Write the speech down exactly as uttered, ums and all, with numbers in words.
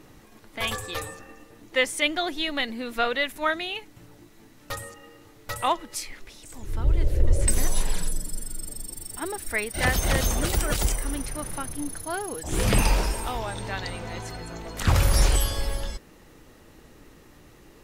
Thank you. The single human who voted for me? Oh, two people voted for the Symmetra. I'm afraid that the universe is coming to a fucking close. Oh, I'm done anyways, because I'm